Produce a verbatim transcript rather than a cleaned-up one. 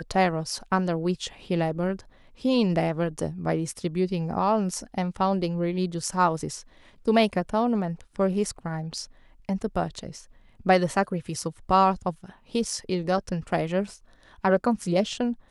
terrors under which he labored, he endeavored, by distributing alms and founding religious houses, to make atonement for his crimes, and to purchase, by the sacrifice of part of his ill-gotten treasures, a reconciliation